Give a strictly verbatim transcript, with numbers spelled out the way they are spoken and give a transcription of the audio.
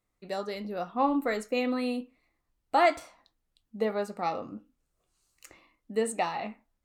He built it into a home for his family, but there was a problem. This guy,